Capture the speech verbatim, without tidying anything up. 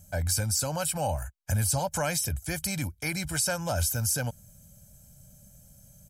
bags, and so much more. And it's all priced at fifty to eighty percent less than similar.